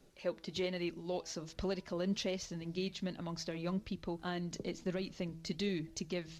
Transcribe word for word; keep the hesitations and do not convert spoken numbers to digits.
helped to generate lots of political interest and engagement amongst our young people, and it's the right thing to do to give